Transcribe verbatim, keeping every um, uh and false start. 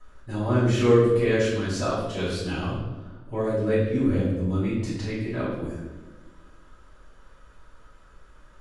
Now I'm short of cash myself just now, or I'd let you have the money to take it out with."